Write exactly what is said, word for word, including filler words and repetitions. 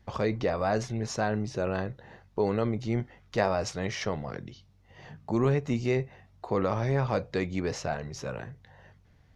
شاخهای گوزن سر میذارن، به اونا میگیم گوزنای شمالی. گروه دیگه کلاهای هاتداگی به سر میذارن.